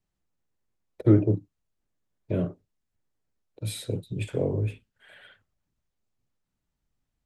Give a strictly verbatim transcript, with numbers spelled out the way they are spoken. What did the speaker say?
tötet. Ja, das ist halt ziemlich traurig.